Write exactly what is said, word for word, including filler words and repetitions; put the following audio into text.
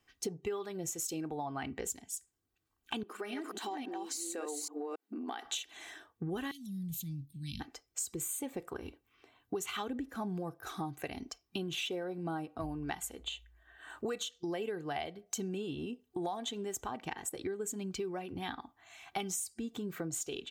to building a sustainable online business. And Grant taught me so much. What I learned from Grant specifically was how to become more confident in sharing my own message, which later led to me launching this podcast that you're listening to right now and speaking from stage